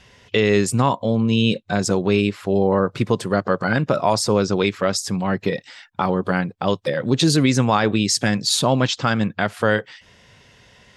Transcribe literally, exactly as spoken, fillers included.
is not only as a way for people to rep our brand, but also as a way for us to market our brand out there, which is the reason why we spent so much time and effort